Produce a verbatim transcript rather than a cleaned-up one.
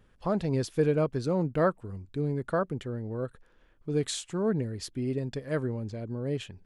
Ponting has fitted up his own darkroom, doing the carpentering work with extraordinary speed and to everyone's admiration.